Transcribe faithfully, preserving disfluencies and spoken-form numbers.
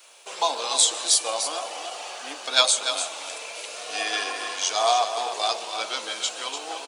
balanço que estava impresso, né? E já aprovado previamente pelo